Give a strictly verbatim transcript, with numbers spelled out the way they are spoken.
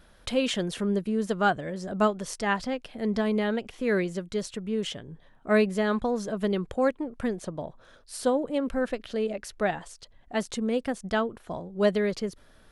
Quotations from the views of others about the static and dynamic theories of distribution are examples of an important principle so imperfectly expressed as to make us doubtful whether it is